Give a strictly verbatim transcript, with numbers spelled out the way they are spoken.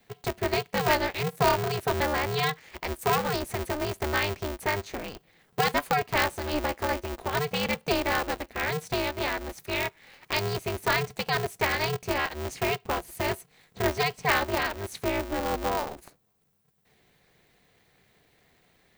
to predict the weather informally for millennia and formally since at least the nineteenth century. Weather forecasts are made by collecting quantitative data about the current state of the atmosphere and using scientific understanding to atmospheric processes to predict how the atmosphere will evolve.